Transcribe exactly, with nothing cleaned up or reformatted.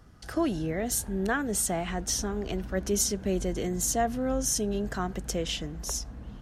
school years, Nanase had sung and participated in several singing competitions.